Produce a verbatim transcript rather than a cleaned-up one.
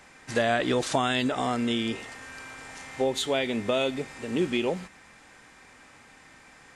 that you'll find on the Volkswagen Bug, the new Beetle.